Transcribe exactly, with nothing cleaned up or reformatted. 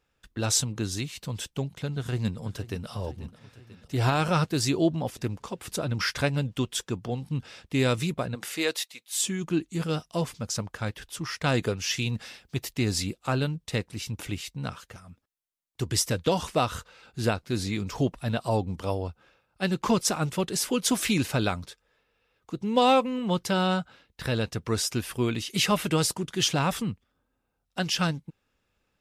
blassem Gesicht und dunklen Ringen unter den Augen. Die Haare hatte sie oben auf dem Kopf zu einem strengen Dutt gebunden, der wie bei einem Pferd die Zügel ihrer Aufmerksamkeit zu steigern schien, mit der sie allen täglichen Pflichten nachkam. »Du bist ja doch wach«, sagte sie und hob eine Augenbraue. »Eine kurze Antwort ist wohl zu viel verlangt.« »Guten Morgen, Mutter«, trällerte Bristol fröhlich. »Ich hoffe, du hast gut geschlafen.« »Anscheinend.«